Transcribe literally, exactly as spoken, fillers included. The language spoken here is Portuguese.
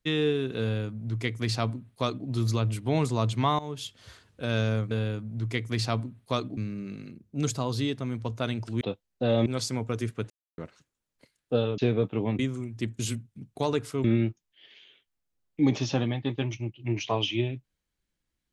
eh, do que é que deixava, qual- dos lados bons, dos lados maus, eh, eh, do que é que deixava, qual- hum, nostalgia também pode estar incluído Um, no sistema operativo para ti agora. uh, percebo a pergunta. Tipo, ju- qual é que foi o. Hum, muito sinceramente, em termos de nostalgia,